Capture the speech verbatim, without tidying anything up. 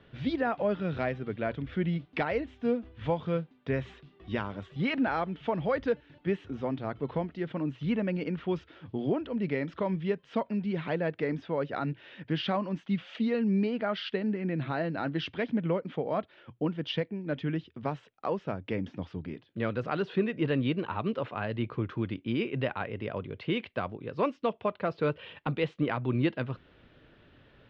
wieder eure Reisebegleitung für die geilste Woche des Jahres. Jeden Abend von heute bis Sonntag bekommt ihr von uns jede Menge Infos rund um die Gamescom. Wir zocken die Highlight-Games für euch an. Wir schauen uns die vielen Mega-Stände in den Hallen an. Wir sprechen mit Leuten vor Ort und wir checken natürlich, was außer Games noch so geht. Ja, und das alles findet ihr dann jeden Abend auf a r d kultur punkt d e, in der A R D Audiothek, da wo ihr sonst noch Podcast hört. Am besten ihr abonniert einfach